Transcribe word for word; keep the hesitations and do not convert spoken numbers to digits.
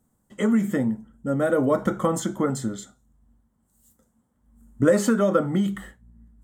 everything, no matter what the consequences. Blessed are the meek,